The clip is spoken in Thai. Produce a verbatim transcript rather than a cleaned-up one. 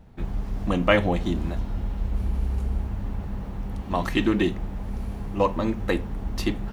เหมือนไปหัวหินนะหมอคิดดูดิรถมันติดชิป